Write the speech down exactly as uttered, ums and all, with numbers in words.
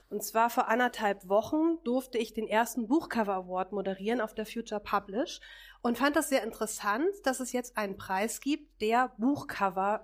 Und zwar vor anderthalb Wochen durfte ich den ersten Buchcover Award moderieren auf der Future Publish und fand das sehr interessant, dass es jetzt einen Preis gibt, der Buchcover